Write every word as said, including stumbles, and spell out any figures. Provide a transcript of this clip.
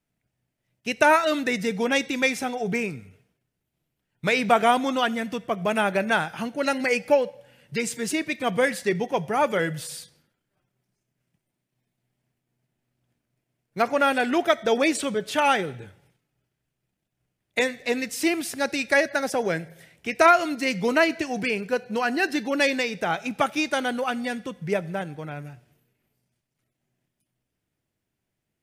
Kitaam day jegunay ti may sang ubing. Maibaga mo no anyan tut pagbanagan na. Hangko lang ma-quote the specific nga verse the book of Proverbs. Nga kuna na look at the ways of a child. And and it seems nga ti kayat nga sawen, kitaam jay gunay ti ubing ket no anya jay gunay na ita, ipakita na no anyan tut biagnan kuna na.